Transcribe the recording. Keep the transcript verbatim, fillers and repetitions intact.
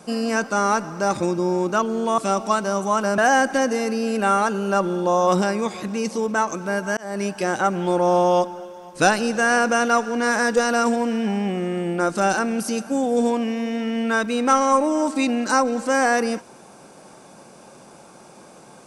يتعد حدود الله فقد ظلم لا تدري لعل الله يحدث بعد ذلك أمرا فإذا بلغن أجلهن فأمسكوهن بمعروف أو فارق